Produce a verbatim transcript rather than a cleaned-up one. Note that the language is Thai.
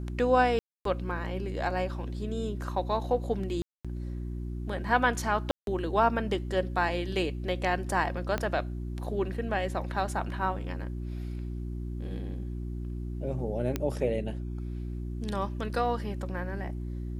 ด้วยกฎหมายหรืออะไรของที่นี่เขาก็ควบคุมดีเหมือนถ้ามันเช้าตรู่หรือว่ามันดึกเกินไปเรทในการจ่ายมันก็จะแบบคูณขึ้นไปสองเท่าสามเท่าอย่างนั้นอ่ะอืมโอ้โหอันนั้นโอเคเลยนะเนาะมันก็โอเคตรงนั้นนั่นแหละ